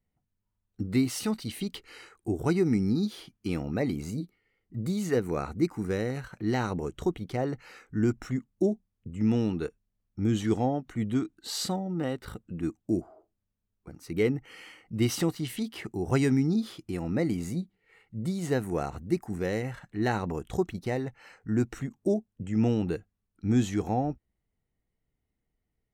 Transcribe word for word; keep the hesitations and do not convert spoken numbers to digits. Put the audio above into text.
Des scientifiques au Royaume-Uni et en Malaisie disent avoir découvert l'arbre tropical le plus haut du monde, mesurant plus de cent mètres de haut. Once again, des scientifiques au Royaume-Uni et en Malaisie disent avoir découvert l'arbre tropical le plus haut du monde, mesurant